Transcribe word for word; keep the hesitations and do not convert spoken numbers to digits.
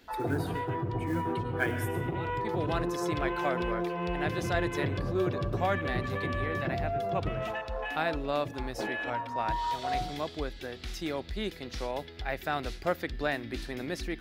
So this future heist. People wanted to see my card work, and I've decided to include card magic in here that I haven't published. I love the mystery card plot, and when I came up with the T O P control, I found a perfect blend between the mystery